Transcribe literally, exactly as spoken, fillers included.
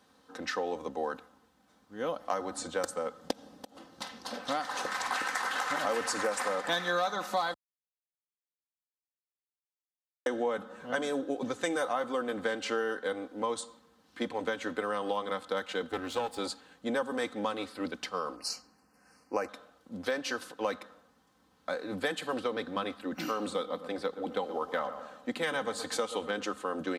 control of the board. Really? I would suggest that. Huh. I would suggest that. And your other five? They would. Yeah. I mean, the thing that I've learned in venture, and most people in venture have been around long enough to actually have good results, is you never make money through the terms. Like venture, like uh, venture firms don't make money through terms of, of things that don't work out. You can't have a successful venture firm doing